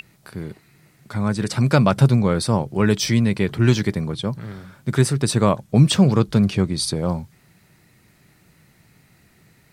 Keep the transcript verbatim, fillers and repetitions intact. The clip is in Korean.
그 강아지를 잠깐 맡아둔 거여서 원래 주인에게 돌려주게 된 거죠. 음. 근데 그랬을 때 제가 엄청 울었던 기억이 있어요.